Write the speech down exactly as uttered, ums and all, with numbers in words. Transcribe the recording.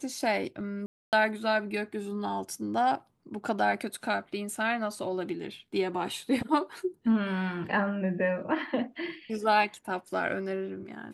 şey, bu kadar güzel bir gökyüzünün altında bu kadar kötü kalpli insan nasıl olabilir diye başlıyor. Hmm, anladım. Güzel kitaplar öneririm yani.